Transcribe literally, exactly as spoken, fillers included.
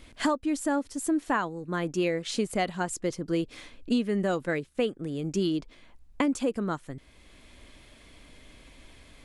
"Help yourself to some fowl, my dear," she said hospitably, even though very faintly indeed, "and take a muffin."